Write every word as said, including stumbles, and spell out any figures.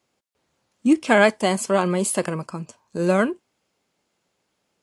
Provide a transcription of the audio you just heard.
You can write the answer on my Instagram account. Learn?